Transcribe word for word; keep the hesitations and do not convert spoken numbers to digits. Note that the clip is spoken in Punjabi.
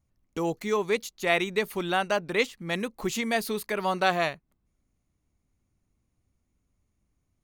ਟੋਕੀਓ ਵਿੱਚ ਚੈਰੀ ਦੇ ਫੁੱਲਾਂ ਦਾ ਦ੍ਰਿਸ਼ ਮੈਨੂੰ ਖੁਸ਼ੀ ਮਹਿਸੂਸ ਕਰਵਾਉਂਦਾ ਹੈ।